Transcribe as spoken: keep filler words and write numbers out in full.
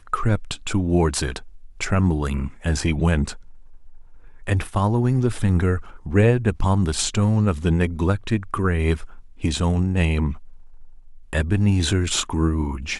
crept towards it, trembling as he went, and following the finger, read upon the stone of the neglected grave his own name, Ebenezer Scrooge.